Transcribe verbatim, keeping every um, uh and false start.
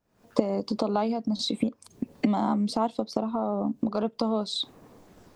ت تطلّعيها تنشّفي ما مش عارفة بصراحة ما جرّبتهاش.